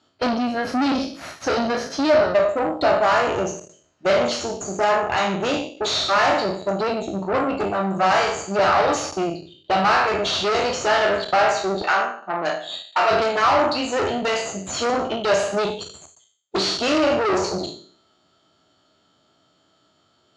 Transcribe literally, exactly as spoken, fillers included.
in dieses Nichts zu investieren. Der Punkt dabei ist, wenn ich sozusagen einen Weg beschreite, von dem ich im Grunde genommen weiß, wie er aussieht, da mag er beschwerlich sein, aber ich weiß, wo ich ankomme. Aber genau diese Investition in das Nichts, ich gehe los und